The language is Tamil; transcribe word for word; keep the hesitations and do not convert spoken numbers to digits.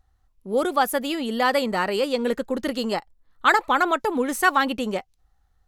ஒரு வசதியும் இல்லாத இந்த அறைய எங்களுக்கு குடுத்திருக்கீங்க, ஆனா பணம் மட்டும் முழுசா வாங்கிட்டீங்க.